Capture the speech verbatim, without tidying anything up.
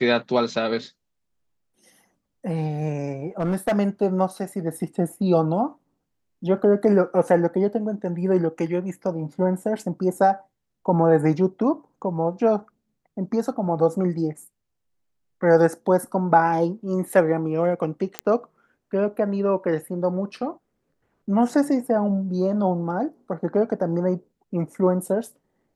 sociedad actual, ¿sabes? Eh, honestamente no sé si deciste sí o no. Yo creo que lo, o sea, lo que yo tengo entendido y lo que yo he visto de influencers empieza como desde YouTube, como yo empiezo como dos mil diez, pero después con Vine, Instagram y ahora con TikTok, creo que han ido creciendo mucho. No sé si sea un bien o un mal, porque creo que también hay influencers